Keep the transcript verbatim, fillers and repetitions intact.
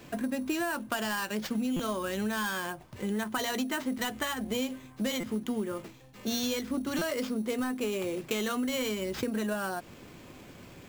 La perspectiva, para resumirlo en, una, en unas palabritas, se trata de ver el futuro. Y el futuro es un tema que, que el hombre siempre lo ha